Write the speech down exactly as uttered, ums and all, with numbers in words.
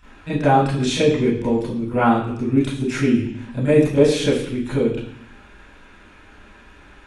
Went down to the shed we had built on the ground at the root of the tree and made the best shift we could.